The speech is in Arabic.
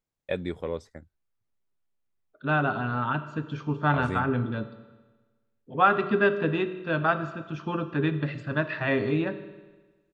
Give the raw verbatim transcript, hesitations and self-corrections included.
ادي وخلاص يعني. لا لا، انا قعدت ست شهور فعلا عظيم. اتعلم بجد. وبعد كده ابتديت، بعد ست شهور ابتديت بحسابات حقيقيه.